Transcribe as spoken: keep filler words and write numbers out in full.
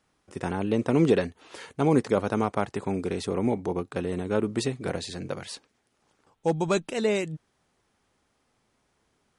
Tanaalleen tanum jedhan namoonni itti gaafatamaa paartii koongireesii Oromoo obbo Baqqalee Nagaa dubbise garasiisan dabarsa. Obbo Baqqalee